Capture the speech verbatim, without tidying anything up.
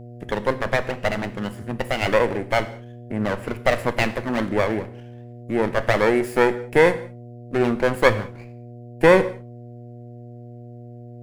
Se cortó el papá pues para mantenerse siempre tan alegre y tal, y no frustrarse tanto con el día a día. Y el papá le dice que, le dio un consejo, que